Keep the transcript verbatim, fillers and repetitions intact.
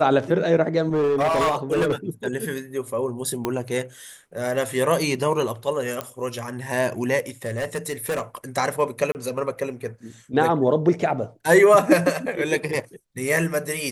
على فرقه يروح جاي اه مطلعهم. كل ما بتكلفي فيديو في اول موسم بيقول لك ايه، انا في رايي دوري الابطال يخرج عن هؤلاء الثلاثه الفرق. انت عارف هو بيتكلم زي ما انا بتكلم كده. يقول لك نعم ورب الكعبه. ايوه يقول لك إيه؟ ريال مدريد